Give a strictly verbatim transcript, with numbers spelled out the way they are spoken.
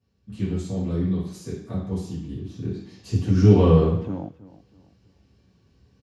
qui ressemble à une autre. C'est impossible. C'est c'est toujours, heu